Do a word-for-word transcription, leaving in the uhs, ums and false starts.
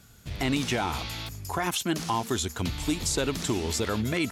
Any job, Craftsman offers a complete set of tools that are made